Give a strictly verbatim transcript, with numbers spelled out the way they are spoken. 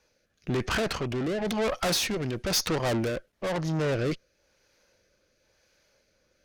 Les prêtres de l'ordre assurent une pastorale ordinaire et